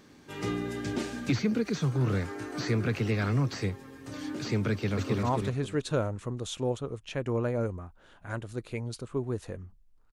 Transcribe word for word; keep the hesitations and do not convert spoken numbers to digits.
Y siempre que eso ocurre, siempre que llega la noche, siempre que los quieren... After his return from the slaughter of Chedorlaomer and of the kings that were with him,